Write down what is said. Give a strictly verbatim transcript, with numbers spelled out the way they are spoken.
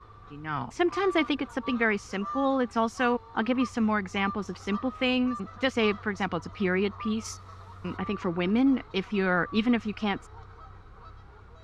You know, sometimes I think it's something very simple. It's also, I'll give you some more examples of simple things. Just say, for example, it's a period piece. I think for women, if you're, even if you can't